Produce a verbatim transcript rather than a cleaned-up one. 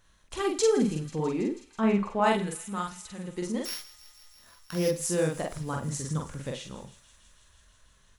Can I do anything for you? I inquired in the smartest tone of business. I observed that politeness is not professional.